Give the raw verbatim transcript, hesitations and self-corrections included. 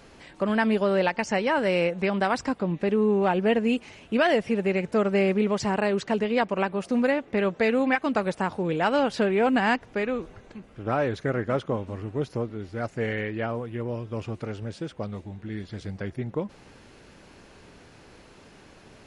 Con un amigo de la casa ya, de, de Onda Vasca, con Peru Alberdi. Iba a decir director de Bilbo Zaharra Euskaltegia por la costumbre, pero Peru me ha contado que está jubilado. Sorionak, Peru. Pues nada, es que ricasco, por supuesto. Desde hace ya llevo dos o tres meses, cuando cumplí sesenta y cinco.